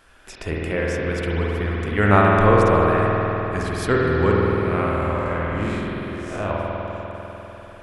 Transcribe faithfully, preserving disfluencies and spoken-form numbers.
To take care, said Mister Woodfield, that you're not imposed on, eh? As you certainly wouldn't. Uh,